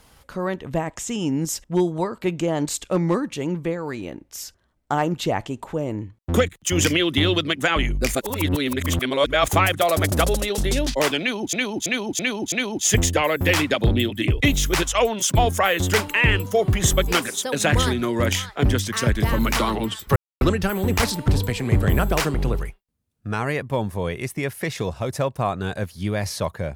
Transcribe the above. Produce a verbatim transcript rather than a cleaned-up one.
Current vaccines will work against emerging variants. I'm Jackie Quinn. Quick, choose a meal deal with McValue. The five dollar McDouble meal deal or the new, new, new, new, new six dollar Daily Double meal deal. Each with its own small fries, drink, and four-piece McNuggets. There's actually no rush. I'm just excited for McDonald's. Limited time only. Prices and participation may vary. Not valid for McDelivery. Marriott Bonvoy is the official hotel partner of U S Soccer.